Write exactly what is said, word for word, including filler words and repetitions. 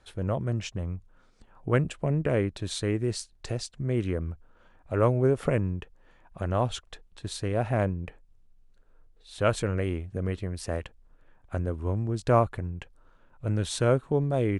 for not mentioning, went one day to see this test medium, along with a friend, and asked to see a hand. "Certainly," the medium said, and the room was darkened, and the circle made